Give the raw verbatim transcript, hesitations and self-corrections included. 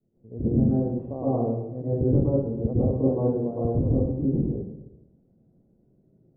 It's managed by, and this weapon is also managed by some citizens.